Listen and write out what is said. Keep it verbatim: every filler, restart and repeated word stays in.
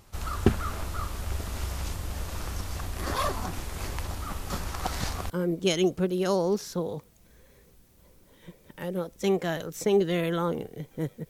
I'm getting pretty old, so I don't think I'll sing very long.